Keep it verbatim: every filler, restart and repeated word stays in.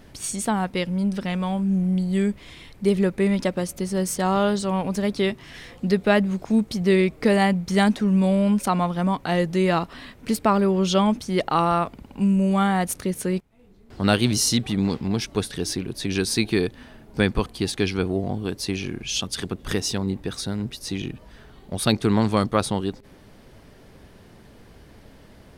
Puis ça m'a permis de vraiment mieux développer mes capacités sociales. Genre, on dirait que de pas être beaucoup puis de connaître bien tout le monde, ça m'a vraiment aidé à plus parler aux gens puis à moins être stressée. On arrive ici puis moi, moi je suis pas stressée. Là. Je sais que peu importe qui est-ce que je vais voir, je ne sentirai pas de pression ni de personne. Puis on sent que tout le monde va un peu à son rythme.